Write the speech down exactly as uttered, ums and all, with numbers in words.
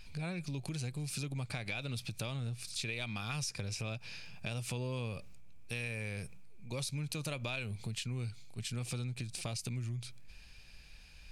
Caralho, que loucura, será que eu fiz alguma cagada no hospital? Eu tirei a máscara, sei lá. Aí ela falou, é, gosto muito do teu trabalho, continua, continua fazendo o que tu faz, tamo junto.